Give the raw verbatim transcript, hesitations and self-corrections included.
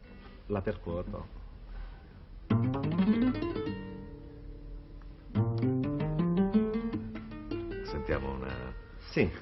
La percuoto. Sentiamo una... Sì.